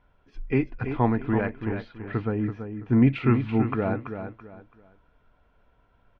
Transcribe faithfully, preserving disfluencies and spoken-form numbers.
Eight atomic reactors pervade Dimitrov Volgograd.